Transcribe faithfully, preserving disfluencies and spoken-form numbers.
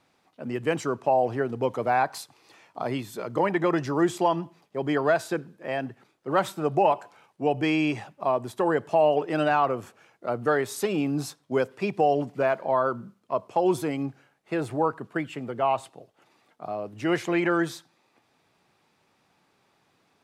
and the adventure of Paul here in the book of Acts. Uh, he's uh, going to go to Jerusalem. He'll be arrested, and the rest of the book will be uh, the story of Paul in and out of uh, various scenes with people that are opposing his work of preaching the gospel. Uh, Jewish leaders,